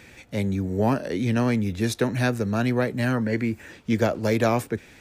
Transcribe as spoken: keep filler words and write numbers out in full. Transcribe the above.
and you want, you know, and you just don't have the money right now, or maybe you got laid off